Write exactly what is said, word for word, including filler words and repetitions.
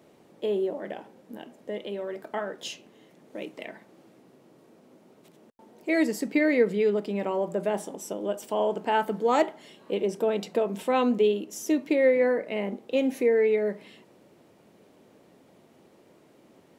aorta. That's the aortic arch right there. Here's a superior view looking at all of the vessels. So let's follow the path of blood. It is going to come from the superior and inferior